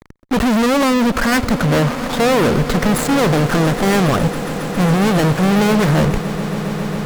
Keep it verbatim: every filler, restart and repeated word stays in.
It was no longer practicable wholly to conceal them from the family, and even from the neighborhood.